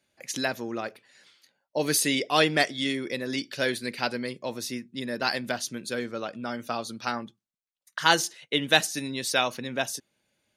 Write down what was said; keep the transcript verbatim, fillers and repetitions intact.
next level. Like, obviously, I met you in Elite Closing Academy. Obviously, you know, that investment's over like nine thousand pounds. Has invested in yourself and invested